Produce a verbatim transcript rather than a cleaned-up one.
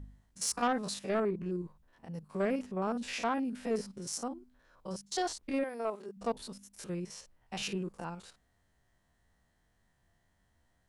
The sky was very blue, and the great round shining face of the sun was just peering over the tops of the trees as she looked out.